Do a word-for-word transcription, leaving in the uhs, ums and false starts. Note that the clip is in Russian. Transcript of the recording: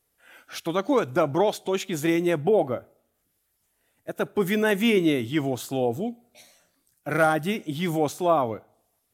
Что такое добро с точки зрения Бога? Это повиновение Его Слову ради Его славы.